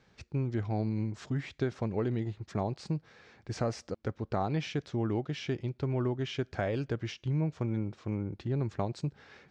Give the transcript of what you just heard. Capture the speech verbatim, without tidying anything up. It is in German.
Wir haben Früchte von allen möglichen Pflanzen. Das heißt, der botanische, zoologische, entomologische Teil der Bestimmung von den von Tieren und Pflanzen